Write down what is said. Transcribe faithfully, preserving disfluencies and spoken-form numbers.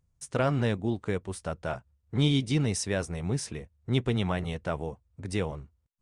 Странная гулкая пустота, ни единой связной мысли, ни понимания того, где он.